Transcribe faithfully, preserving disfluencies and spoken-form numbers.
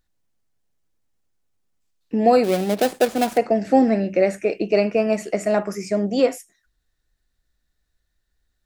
Muy bien, muchas personas se confunden y, crees que, y creen que en es, es en la posición diez.